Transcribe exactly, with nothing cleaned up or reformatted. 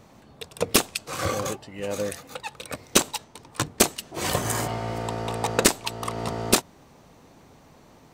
hold it together.